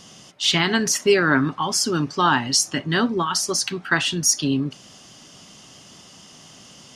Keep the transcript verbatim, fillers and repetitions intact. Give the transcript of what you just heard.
Shannon's theorem also implies that no lossless compression scheme